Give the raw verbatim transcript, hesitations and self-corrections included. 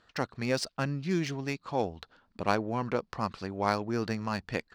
struck me as unusually cold, but I warmed up promptly while wielding my pick.